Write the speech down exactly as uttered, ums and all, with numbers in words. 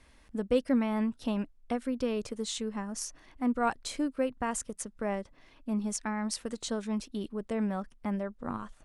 The baker man came every day to the shoe house and brought two great baskets of bread in his arms for the children to eat with their milk and their broth.